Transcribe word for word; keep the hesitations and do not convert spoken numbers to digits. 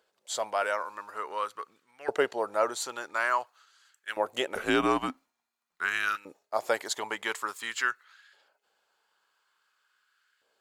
somebody, I don't remember who it was, but more people are noticing it now, and we're getting ahead of it, and I think it's going to be good for the future.